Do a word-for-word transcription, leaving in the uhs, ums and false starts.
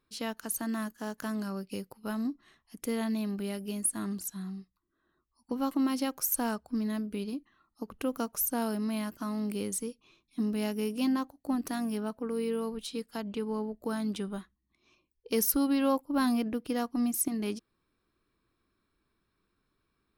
ky'akasana akaaka nga bwe keekubamu ate era n'embuyaga ensaamusaamu. Okuva ku makya ku ssaawa kkumi na bbiri okutuuka ku ssaawa emu ey'akawungeezi, embuyaga egenda kukunta ng'eba ku luuyi lw'obukiikaddyo bw'obugwanjuba. Esuubirwa okuba ng'eddukira ku misinde